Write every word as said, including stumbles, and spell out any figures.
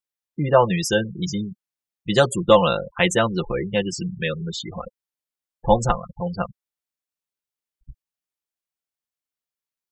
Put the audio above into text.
遇到女生已经比较主动了，还这样子回，应该就是没有那么喜欢。通常啊，通常。